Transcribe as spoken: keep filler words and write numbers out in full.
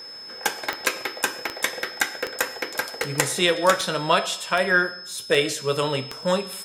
You can see it works in a much tighter space with only zero point